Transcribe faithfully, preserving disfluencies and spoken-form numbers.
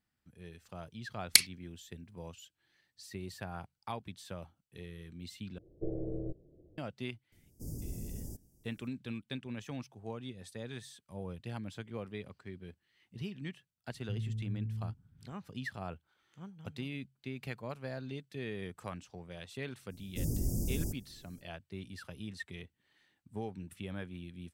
øh, fra Israel, fordi vi jo sendte vores Cæsar Haubitzer-missiler. Øh, og det, øh, den, den, den donation skulle hurtigt erstattes, og øh, det har man så gjort ved at købe et helt nyt artillerisystem ind fra, ja. fra Israel. No, no, og det, det kan godt være lidt øh, kontroversielt, fordi at Elbit, som er det israelske våbenfirma, vi, vi